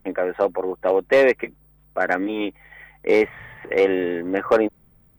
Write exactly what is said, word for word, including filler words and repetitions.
encabezado por Gustavo Tevez, que para mí es el mejor